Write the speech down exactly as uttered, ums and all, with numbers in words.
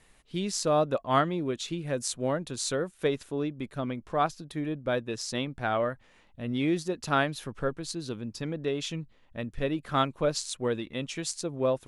He saw the army which he had sworn to serve faithfully becoming prostituted by this same power, and used at times for purposes of intimidation and petty conquests where the interests of wealth